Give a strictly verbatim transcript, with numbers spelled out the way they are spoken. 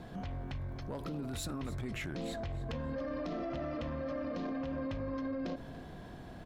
Welcome to the Sound of Pictures.